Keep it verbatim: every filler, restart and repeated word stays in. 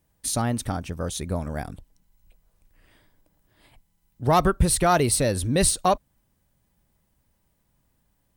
science controversy going around. Robert Piscotti says, miss up